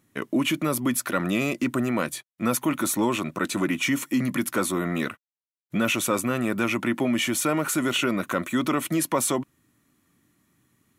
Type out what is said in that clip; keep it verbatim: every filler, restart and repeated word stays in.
учит нас быть скромнее и понимать, насколько сложен, противоречив и непредсказуем мир. Наше сознание даже при помощи самых совершенных компьютеров не способно